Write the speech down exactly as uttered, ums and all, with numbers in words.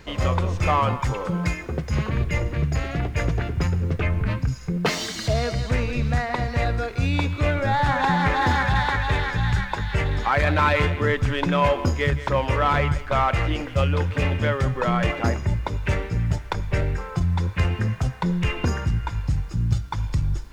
Of the scornful. Every man ever equal right. I and I, brethren, now get some right, cause things are looking very bright. I